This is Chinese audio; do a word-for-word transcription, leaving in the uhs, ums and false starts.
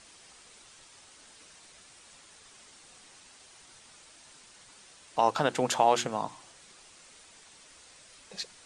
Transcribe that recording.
哦，看的中超是吗？